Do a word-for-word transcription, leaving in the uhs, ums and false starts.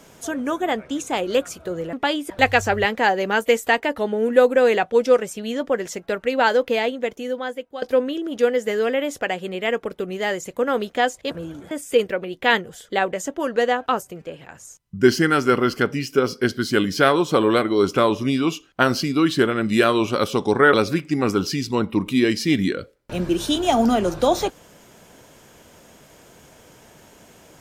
Eso no garantiza el éxito del país. La Casa Blanca además destaca como un logro el apoyo recibido por el sector privado, que ha invertido más de cuatro mil millones de dólares para generar oportunidades económicas en países centroamericanos. Laura Sepúlveda, Austin, Texas. Decenas de rescatistas especializados a lo largo de Estados Unidos han sido y serán enviados a socorrer a las víctimas del sismo en Turquía y Siria. En Virginia, uno de los doce